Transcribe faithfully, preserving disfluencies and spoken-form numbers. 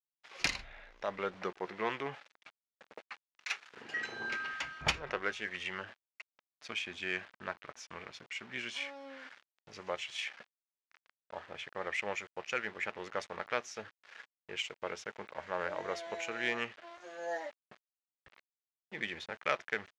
Tablet do podglądu. Na tablecie widzimy, co się dzieje na klatce. Można sobie przybliżyć, zobaczyć. O, da się kamera przełączy w podczerwień, bo światło zgasło na klatce. Jeszcze parę sekund. O, mamy obraz podczerwieni. I widzimy sobie klatkę.